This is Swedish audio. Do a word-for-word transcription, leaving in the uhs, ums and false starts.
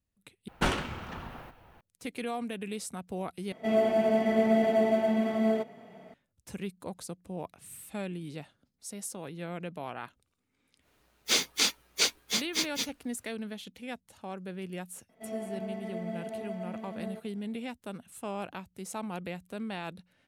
Tycker du om det du lyssnar på? Tryck också på följ. Se så, gör det bara. Luleå tekniska universitet har beviljats tio miljoner kronor av Energimyndigheten för att i samarbete med